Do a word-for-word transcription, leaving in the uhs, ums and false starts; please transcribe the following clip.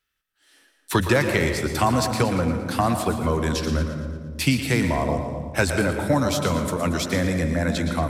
For decades, the Thomas Kilmann conflict mode instrument, T K model, has been a cornerstone for understanding and managing conflict.